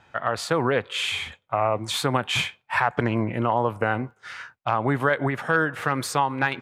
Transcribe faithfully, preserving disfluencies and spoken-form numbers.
are so rich. Um, there's so much happening in all of them. Uh, we've read, we've heard from Psalm nineteen.